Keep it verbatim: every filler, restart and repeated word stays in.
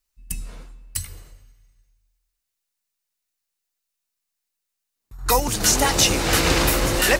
Gold statue. Let